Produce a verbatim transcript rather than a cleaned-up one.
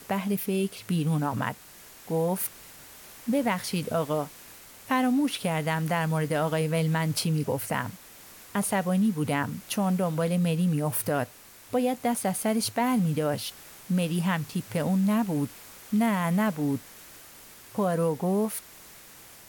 بحر فکر بیرون آمد. گفت ببخشید آقا، فراموش کردم در مورد آقای ولمن چی می گفتم. عصبانی بودم چون دنبال مری می افتاد. باید دست از سرش بر می داشت. مری هم تیپ اون نبود. نه نبود. پوارو گفت